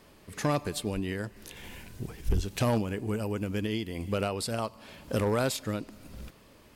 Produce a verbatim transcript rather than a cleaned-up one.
of trumpets one year. If it was atonement, it would, I wouldn't have been eating. But I was out at a restaurant